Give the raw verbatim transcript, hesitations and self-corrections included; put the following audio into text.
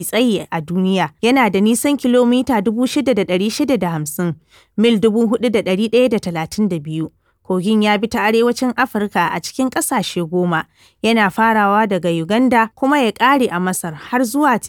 tsayi a duniya yana da nisan kilomita dubu shida da ɗari shida da hamsin, mil dubu hudu da ɗari ɗaya da talatin da biyu. Kogin ya bi ta arewacin Afirka a cikin ƙasashe goma, yana farawa daga Uganda kuma ya ƙare a Masar har zuwa